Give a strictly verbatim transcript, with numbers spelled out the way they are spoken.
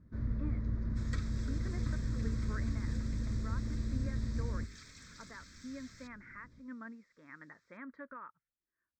Even if the police were inept and brought his B S story about he and Sam hatching a money scam and that Sam took off,